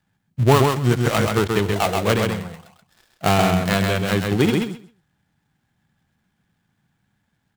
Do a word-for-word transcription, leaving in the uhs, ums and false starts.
work on the first day without a wedding ring on. Um, and then I believe